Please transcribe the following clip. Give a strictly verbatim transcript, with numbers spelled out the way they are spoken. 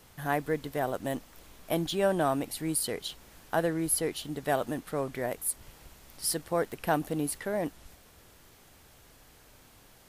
hybrid development, and geonomics research, other research and development projects to support the company's current